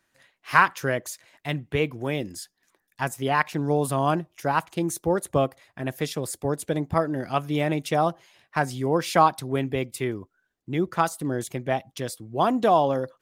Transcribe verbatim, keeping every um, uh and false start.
hat tricks, and big wins. As the action rolls on, DraftKings Sportsbook, an official sports betting partner of the N H L, has your shot to win big too. New customers can bet just one dollar